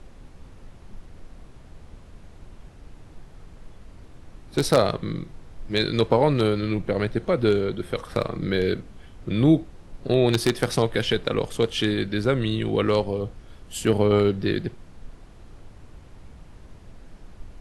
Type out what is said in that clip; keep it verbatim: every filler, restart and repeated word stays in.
C'est ça, mmh, mais nos parents ne ne nous permettaient pas de de faire ça, mais nous, on essayait de faire ça en cachette, alors soit chez des amis ou alors, heu, sur, heu, des des